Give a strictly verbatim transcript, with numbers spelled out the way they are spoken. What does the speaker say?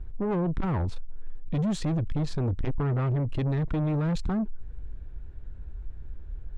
We're old pals. Did you see the piece in the paper about him kidnapping me last time?